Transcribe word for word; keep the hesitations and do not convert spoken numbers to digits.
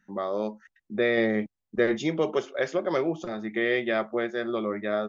de, del gym, pues, pues es lo que me gusta, así que ya pues el dolor ya